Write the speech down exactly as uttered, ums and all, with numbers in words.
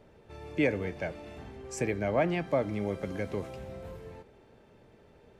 Первый этап – соревнования по огневой подготовке.